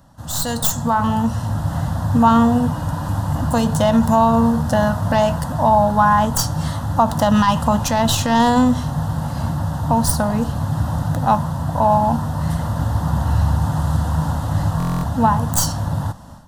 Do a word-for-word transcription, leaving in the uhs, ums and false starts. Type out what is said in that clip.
Such one one example, the black or white of the Michael Jackson. Oh, sorry, of or white.